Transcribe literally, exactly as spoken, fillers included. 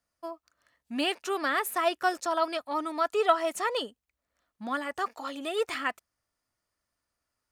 मेट्रोमा cycle चलाउने अनुमति रहेछ नि। मलाई त कहिल्यै थाहा